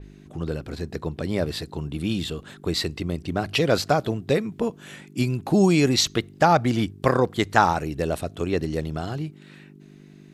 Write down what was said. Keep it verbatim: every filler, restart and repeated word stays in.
qualcuno della presente compagnia avesse condiviso quei sentimenti, ma c'era stato un tempo in cui i rispettabili proprietari della fattoria degli animali